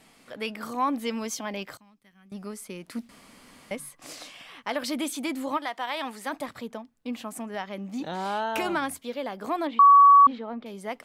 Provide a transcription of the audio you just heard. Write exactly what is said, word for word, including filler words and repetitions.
des grandes émotions à l'écran. Terre Indigo, c'est tout. Alors j'ai décidé de vous rendre l'appareil en vous interprétant une chanson de R and B ah. que m'a inspiré la grande injustice Jérôme Cahuzac